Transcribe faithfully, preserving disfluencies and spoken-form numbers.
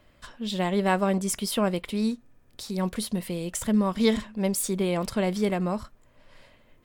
J'arrive à avoir une discussion avec lui qui en plus me fait extrêmement rire, même s'il est entre la vie et la mort.